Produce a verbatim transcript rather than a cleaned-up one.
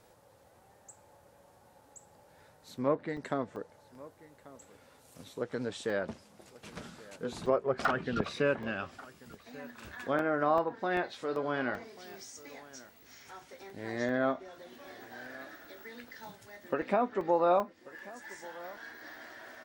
Smoking comfort. Smoking comfort. Let's look in the shed. This is what it looks like in the shed now. Wintering all the plants for the winter. Yeah. Pretty comfortable though. Pretty comfortable though.